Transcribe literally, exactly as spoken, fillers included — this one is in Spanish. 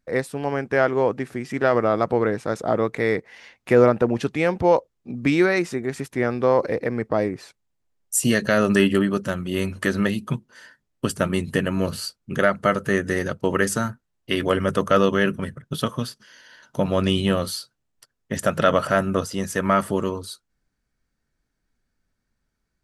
es sumamente algo difícil, la verdad, la pobreza es algo que, que durante mucho tiempo vive y sigue existiendo e- en mi país. Sí, acá donde yo vivo también, que es México, pues también tenemos gran parte de la pobreza. E igual me ha tocado ver con mis propios ojos como niños están trabajando así en semáforos.